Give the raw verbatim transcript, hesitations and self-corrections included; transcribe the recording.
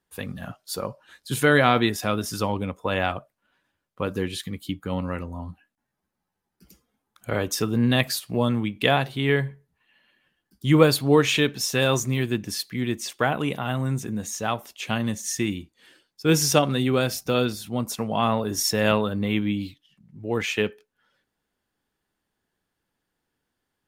thing now. So it's just very obvious how this is all going to play out, but they're just going to keep going right along. All right, so the next one we got here, U S warship sails near the disputed Spratly Islands in the South China Sea. So this is something the U S does once in a while, is sail a Navy warship